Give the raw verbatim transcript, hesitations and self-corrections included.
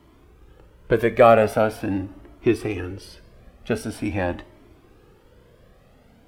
but that God has us in his hands, just as he had